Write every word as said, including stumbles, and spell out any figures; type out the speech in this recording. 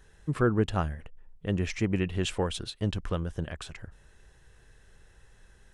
Bamford retired and distributed his forces into Plymouth and Exeter.